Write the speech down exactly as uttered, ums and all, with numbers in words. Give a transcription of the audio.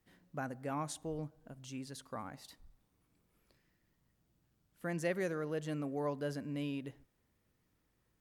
by the gospel of Jesus Christ. Friends, every other religion in the world doesn't need